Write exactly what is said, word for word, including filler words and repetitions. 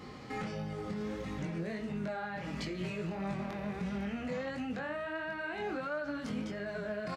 Goodbye to you, goodbye, Rosita.